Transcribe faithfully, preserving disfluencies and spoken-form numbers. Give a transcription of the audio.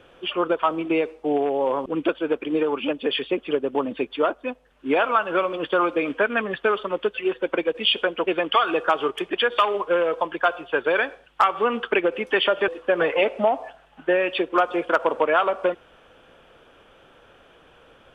ușor de familie cu unitățile de primire urgențe și secțiile de boli infecțioase, iar la nivelul Ministerului de Interne, Ministerul Sănătății este pregătit și pentru eventualele cazuri critice sau uh, complicații severe, având pregătite șase sisteme E C M O de circulație extracorporeală pentru